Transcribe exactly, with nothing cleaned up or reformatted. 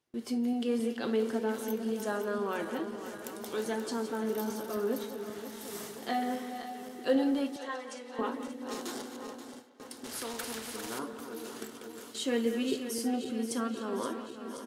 Bütün gün gezdik. Amerika'dan sevgili Canan vardı. O yüzden çantam biraz ağır. Ee, önümde iki tane cebim var. Sol tarafında şöyle bir Snoopy'li çantam var.